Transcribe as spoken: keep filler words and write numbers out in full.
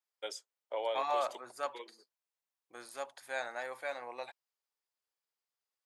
بس هو اه البوست بالظبط. بالظبط فعلا، ايوه فعلا والله.